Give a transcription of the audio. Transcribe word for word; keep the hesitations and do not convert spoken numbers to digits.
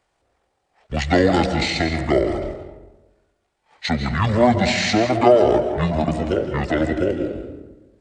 was known as the Son of God. So when you heard the Son of God, you heard of Apollo, you thought of Apollo.